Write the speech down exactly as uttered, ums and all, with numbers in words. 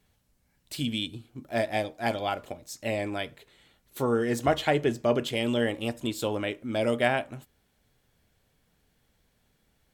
T V at, at, at a lot of points. And like, for as much hype as Bubba Chandler and Anthony Solometo got